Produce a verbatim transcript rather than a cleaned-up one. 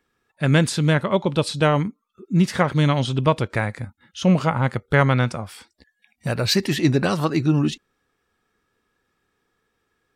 En mensen merken ook op dat ze daarom niet graag meer naar onze debatten kijken. Sommigen haken permanent af. Ja, daar zit dus inderdaad wat ik doe. Dus